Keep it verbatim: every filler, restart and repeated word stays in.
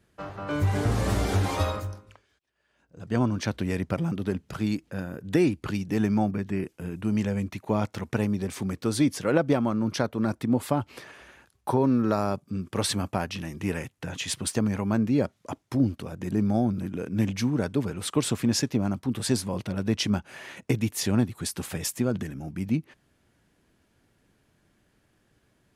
L'abbiamo annunciato ieri parlando del prix, eh, dei Prix de Le Monde B D eh, duemilaventiquattro, premi del fumetto svizzero, e l'abbiamo annunciato un attimo fa con la mh, prossima pagina in diretta. Ci spostiamo in Romandia, appunto a Delémont, nel, nel Giura, dove lo scorso fine settimana appunto si è svolta la decima edizione di questo festival Delémont B D.